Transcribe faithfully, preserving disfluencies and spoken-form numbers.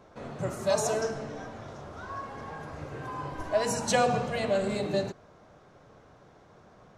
Professor. And this is Joe Prima. He invented